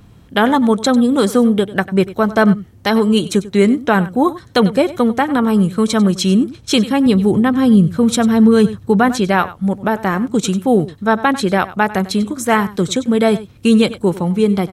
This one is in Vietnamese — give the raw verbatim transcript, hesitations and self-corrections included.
Đó là một trong những nội dung được đặc biệt quan tâm tại hội nghị trực tuyến toàn quốc tổng kết công tác năm hai nghìn không trăm mười chín, triển khai nhiệm vụ năm hai nghìn không trăm hai mươi của Ban chỉ đạo một ba tám của Chính phủ và Ban chỉ đạo ba tám chín quốc gia tổ chức mới đây, ghi nhận của phóng viên Đài